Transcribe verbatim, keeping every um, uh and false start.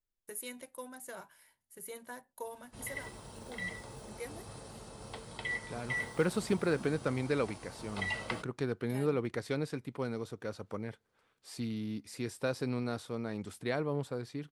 Se siente, coma, se va. Se sienta, coma y se va. Y punto. ¿Entiendes? Claro, pero eso siempre depende también de la ubicación. Yo creo que dependiendo de la Claro. ubicación es el tipo de negocio que vas a poner. Si, si estás en una zona industrial, vamos a decir,